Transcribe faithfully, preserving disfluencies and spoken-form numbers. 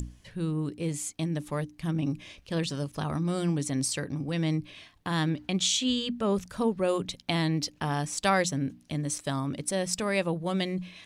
who is in the forthcoming Killers of the Flower Moon, was in Certain Women. Um, and she both co-wrote and uh, stars in, in this film. It's a story of a woman